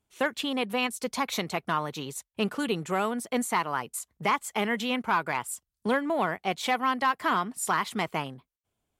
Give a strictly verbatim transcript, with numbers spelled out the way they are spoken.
thirteen advanced detection technologies, including drones and satellites. That's energy in progress. Learn more at chevron dot com slash methane.